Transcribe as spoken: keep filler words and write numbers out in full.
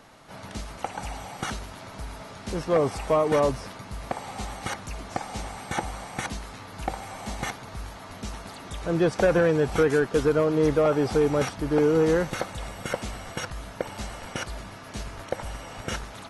Just little spot welds. I'm just feathering the trigger because I don't need obviously much to do here.